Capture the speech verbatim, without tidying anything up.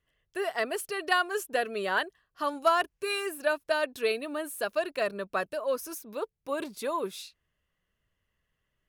تہٕ ایمسٹرڈیمس درمیان ہموار تیز رفتار ٹرینہِ منٛز سفر کرنہٕ پتہٕ اوسُس بہٕ پرجوش۔